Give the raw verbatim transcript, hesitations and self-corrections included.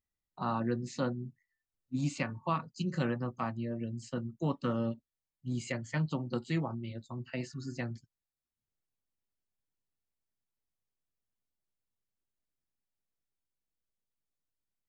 啊、人生理想化，尽可能的把你的人生过得你想象中的最完美的状态，是不是这样子？